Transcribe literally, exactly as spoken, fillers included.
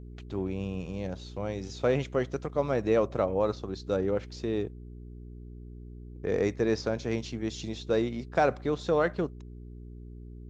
em, em ações. Isso aí a gente pode até trocar uma ideia outra hora sobre isso daí. Eu acho que você... é interessante a gente investir nisso daí. E, cara, porque o celular que eu